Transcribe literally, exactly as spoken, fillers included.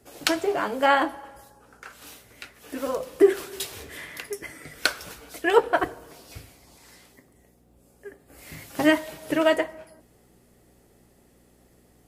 산책 안 가. 들어, 들어, 들어와. 가자, 들어가자.